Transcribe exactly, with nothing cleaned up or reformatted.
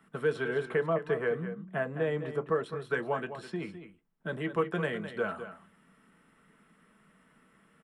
The visitors came up to him and named the persons they wanted to see, and he put the names down.